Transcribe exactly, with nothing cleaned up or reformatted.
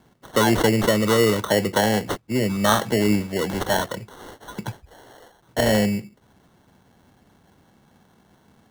thirty seconds down the road, I called the bank. You will not believe what just happened. And